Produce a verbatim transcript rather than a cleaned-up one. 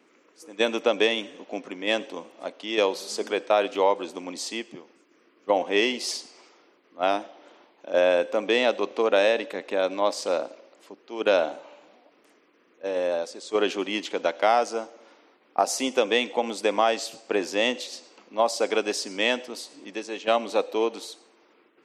Estendendo também o cumprimento aqui ao secretário de Obras do município, João Reis, né? é, também a doutora Érica, que é a nossa futura é, assessora jurídica da casa, assim também como os demais presentes, nossos agradecimentos e desejamos a todos